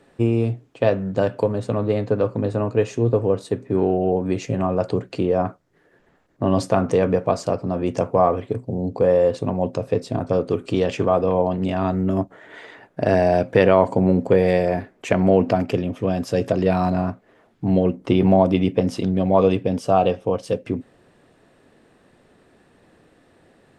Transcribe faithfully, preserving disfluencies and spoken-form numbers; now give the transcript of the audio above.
Sì, cioè da come sono dentro, da come sono cresciuto, forse più vicino alla Turchia, nonostante io abbia passato una vita qua, perché comunque sono molto affezionato alla Turchia, ci vado ogni anno, eh, però comunque c'è molto anche l'influenza italiana, molti modi di pensare, il mio modo di pensare forse è più